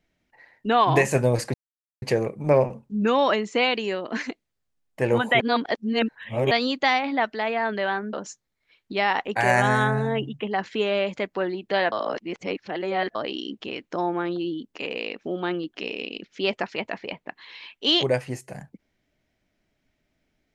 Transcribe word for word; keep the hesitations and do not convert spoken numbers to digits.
De No, eso no he escuchado. No, no, en serio. te lo Monta- juro. no, ne- Montañita es la playa donde van dos, ya, y que van, Ah, y que es la fiesta, el pueblito de la, dice, y que toman y que fuman y que fiesta, fiesta, fiesta. Y pura fiesta.